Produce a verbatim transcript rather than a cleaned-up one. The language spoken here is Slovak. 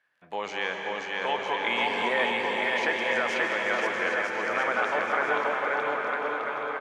Božie, Božie, koľko ich je, všetky zaslúbenia Božie, to znamená odpredu, odpredu,